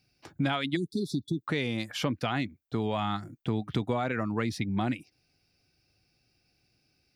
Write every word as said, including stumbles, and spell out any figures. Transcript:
Now, in your case, it took uh, some time to uh, to to go at it on raising money.